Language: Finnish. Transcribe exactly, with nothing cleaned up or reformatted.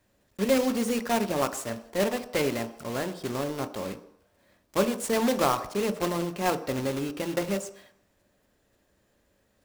Yle Uudisi Karjalakse, terve teille, olen Hiloin Natoi. Politsee mukaan telefonin käyttäminen liikenteessä